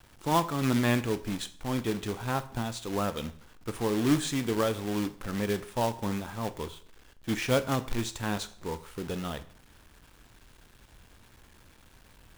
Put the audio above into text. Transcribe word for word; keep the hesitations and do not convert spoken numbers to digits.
Clock on the mantelpiece pointed to half past eleven before Lucy the Resolute permitted Falkland the Helpless to shut up his task book for the night.